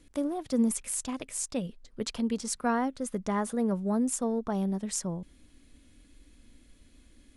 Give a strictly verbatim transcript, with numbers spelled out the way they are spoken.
They lived in this ecstatic state, which can be described as the dazzling of one soul by another soul.